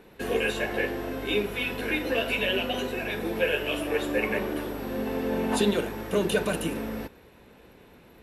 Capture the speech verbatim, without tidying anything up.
sette. Infiltrati nella base e recupera il nostro esperimento. Signore, pronti a partire.